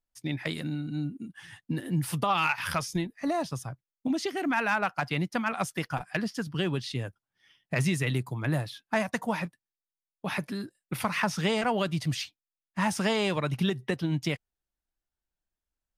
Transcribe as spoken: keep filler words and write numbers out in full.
خاصني نحي نفضاح، خاصني علاش اصاحبي؟ وماشي غير مع العلاقات، يعني حتى مع الاصدقاء. علاش تتبغيو هذا الشيء هذا عزيز عليكم؟ علاش؟ يعطيك واحد واحد الفرحه صغيره وغادي تمشي، ها صغيره ديك لذه الانتقام